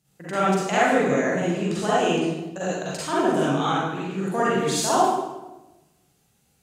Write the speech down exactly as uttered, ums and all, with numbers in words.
drums everywhere, and if you played a, a ton of them on, you recorded yourself